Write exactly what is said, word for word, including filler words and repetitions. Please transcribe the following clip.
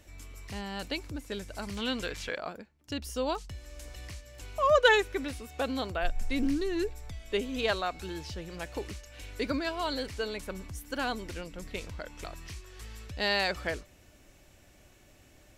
Eh, den kommer se lite annorlunda ut tror jag. Typ så. Åh, det här ska bli så spännande. Det är nu det hela blir så himla coolt. Vi kommer ju ha en liten liksom, strand runt omkring självklart. Eh, själv.